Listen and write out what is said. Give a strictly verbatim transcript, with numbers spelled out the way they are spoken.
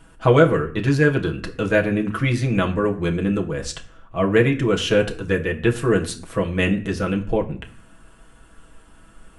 However, it is evident that an increasing number of women in the West are ready to assert that their difference from men is unimportant.